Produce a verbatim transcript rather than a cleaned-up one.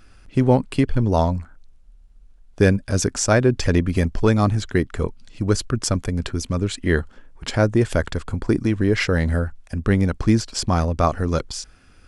He won't keep him long." Then, as excited Teddy began pulling on his greatcoat, he whispered something into his mother's ear, which had the effect of completely reassuring her and bringing a pleased smile about her lips.